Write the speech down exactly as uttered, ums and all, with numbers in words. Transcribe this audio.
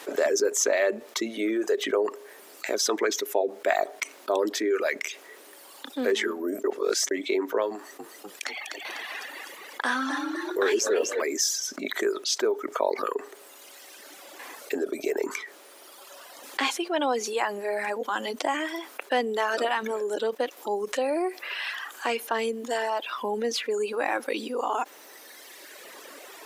That, is that sad to you that you don't have someplace to fall back onto, like, mm-hmm. as your root of where you came from? Um, or is there a place you could still could call home in the beginning? I think when I was younger, I wanted that. But now that I'm a little bit older, I find that home is really wherever you are.